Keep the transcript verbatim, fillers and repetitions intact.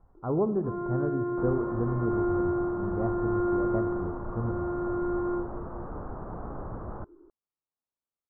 I wondered if Kennedy still eliminated him in guessing at the identity of the criminal.